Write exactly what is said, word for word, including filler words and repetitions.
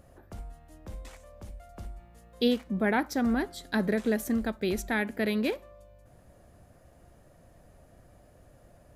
एक बड़ा चम्मच अदरक लहसुन का पेस्ट ऐड करेंगे।